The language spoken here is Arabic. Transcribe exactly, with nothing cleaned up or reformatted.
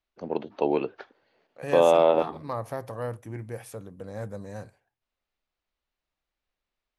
برضه اتطوّلت. ف هي الثانوية العامة فيها تغيُّر كبير بيحصل للبني آدم يعني.